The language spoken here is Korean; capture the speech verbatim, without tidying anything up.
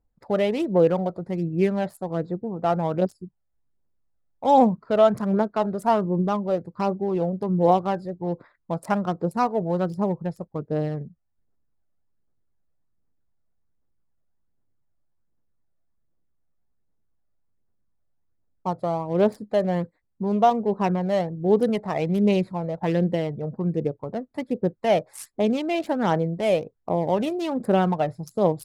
도레미 뭐 이런 것도 되게 유행했어 가지고 나는 어렸을 어 그런 장난감도 사면 문방구에도 가고 용돈 모아가지고 뭐 장갑도 사고 모자도 사고 그랬었거든. 맞아. 어렸을 때는 문방구 가면은 모든 게 다 애니메이션에 관련된 용품들이었거든. 특히 그때 애니메이션은 아닌데 어, 어린이용 드라마가 있었어.